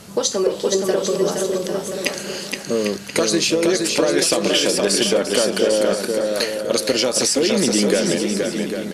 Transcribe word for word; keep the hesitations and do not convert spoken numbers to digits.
Каждый человек вправе сам решать для себя, как распоряжаться своими деньгами.